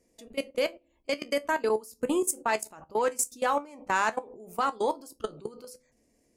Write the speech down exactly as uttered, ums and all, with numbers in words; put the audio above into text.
O P T, ele detalhou os principais fatores que aumentaram o valor dos produtos